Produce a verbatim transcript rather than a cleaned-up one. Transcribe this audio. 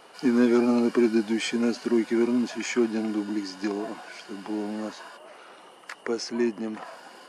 И, наверное, на предыдущей настройке вернусь, еще один дублик сделал, чтобы было у нас последним